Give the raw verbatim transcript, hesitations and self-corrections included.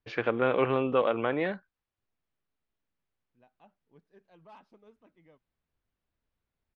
مش خلينا نقول هولندا والمانيا. لا، واتقل بقى عشان ناقص لك اجابه.